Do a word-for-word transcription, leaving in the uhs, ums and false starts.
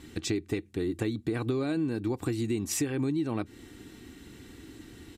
Recep Tayyip Erdogan doit présider une cérémonie dans la